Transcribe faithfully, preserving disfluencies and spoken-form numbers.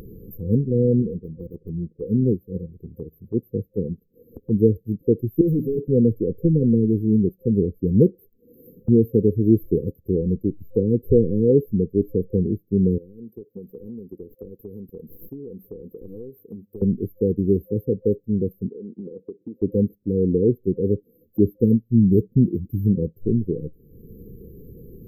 äh, verhandeln und dann war der Termin zu Ende, ich war dann mit dem deutschen Botschafter und dann sagte sie plötzlich, so, wir wollten ja noch die Atomanlage sehen, jetzt kommen wir das hier mit. Hier ist ja der Versuchsreaktor, und dann geht die Stahltür auf, und der Botschafter und ich gehen da rein, gucken uns an, und geht der Stahltür hinter uns zu und vor uns aus, und dann ist da dieses Wasserbecken, das von unten aus der Tiefe ganz blau leuchtet, also wir standen mitten in diesem Atomreaktor.